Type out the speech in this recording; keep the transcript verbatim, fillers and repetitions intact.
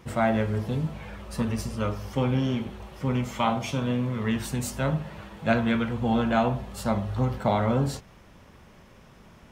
Find everything. So this is a fully fully functioning reef system that will be able to hold out some good corals.